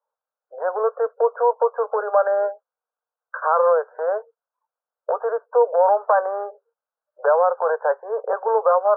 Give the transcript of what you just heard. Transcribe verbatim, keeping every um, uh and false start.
যেগুলোতে প্রচুর প্রচুর পরিমাণে ক্ষার রয়েছে, অতিরিক্ত গরম পানি ব্যবহার করে থাকি। এগুলো ব্যবহার